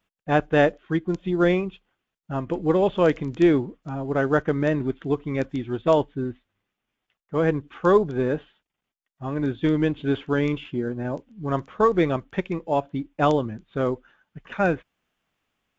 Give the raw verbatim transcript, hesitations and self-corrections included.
at that frequency range. Um, but what also I can do, uh, what I recommend with looking at these results is go ahead and probe this. I'm going to zoom into this range here. Now, when I'm probing, I'm picking off the element. So I kind of